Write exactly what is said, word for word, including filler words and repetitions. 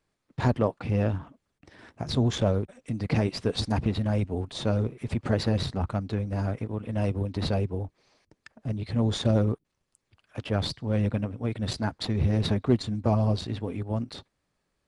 padlock here, that's also indicates that Snap is enabled. So if you press S like I'm doing now, it will enable and disable. And you can also adjust where you're going to where you're going to snap to here. So grids and bars is what you want.